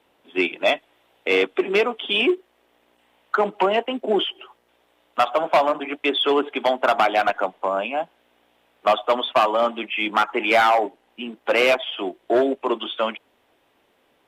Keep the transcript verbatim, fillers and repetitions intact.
dizer, né? É, primeiro que campanha tem custo. Nós estamos falando de pessoas que vão trabalhar na campanha, nós estamos falando de material impresso ou produção de